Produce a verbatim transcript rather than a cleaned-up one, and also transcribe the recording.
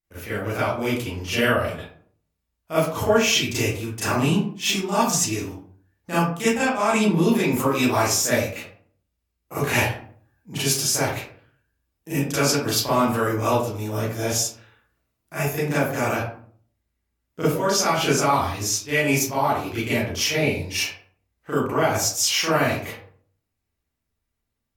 fear without waking Jared. Of course she did, you dummy. She loves you. Now get that body moving for Eli's sake. Okay, just a sec. It doesn't respond very well to me like this. I think I've gotta... Before Sasha's eyes, Danny's body began to change. Her breasts shrank.